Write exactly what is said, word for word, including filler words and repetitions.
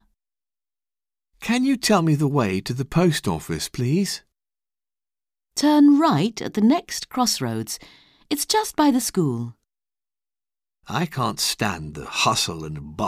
Can you tell me the way to the post office, please? Turn right at the next crossroads. It's just by the school. I can't stand the hustle and bustle